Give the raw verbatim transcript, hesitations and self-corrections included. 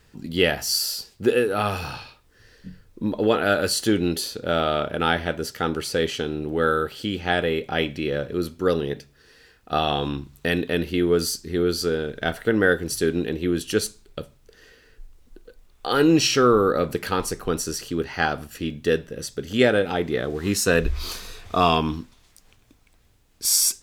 Yes. The, uh, one, a student uh, and I had this conversation where he had a idea. It was brilliant. Um, and, and he was he was an African-American student, and he was just a, unsure of the consequences he would have if he did this. But he had an idea where he said, um,